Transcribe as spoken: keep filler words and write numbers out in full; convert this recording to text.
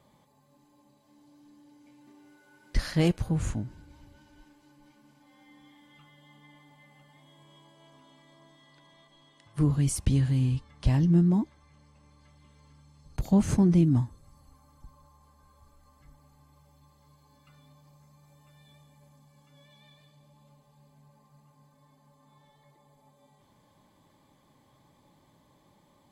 très profond. Vous respirez calmement, profondément.